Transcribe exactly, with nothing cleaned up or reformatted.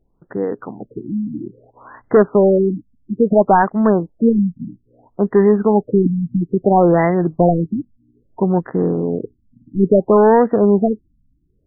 que como que, que fue, se trataba como del tiempo. Entonces como que se traía en el brazo, como que, y ya todos en esa